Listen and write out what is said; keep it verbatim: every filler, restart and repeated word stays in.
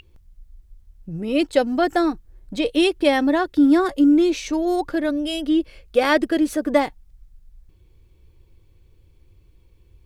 में चंभत आं जे एह् कैमरा कि'यां इन्ने शोख रंगें गी कैद करी सकदा ऐ!